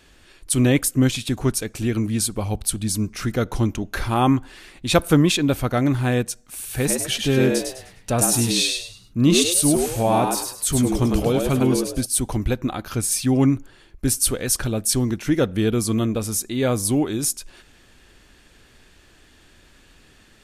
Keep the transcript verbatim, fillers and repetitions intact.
Zunächst möchte ich dir kurz erklären, wie es überhaupt zu diesem Triggerkonto kam. Ich habe für mich in der Vergangenheit festgestellt, festgestellt dass ich nicht sofort zum, zum Kontrollverlust bis zur kompletten Aggression, bis zur Eskalation getriggert werde, sondern dass es eher so ist,